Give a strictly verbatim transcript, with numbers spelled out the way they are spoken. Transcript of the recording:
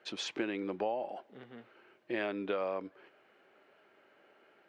of spinning the ball. Mm-hmm. And um,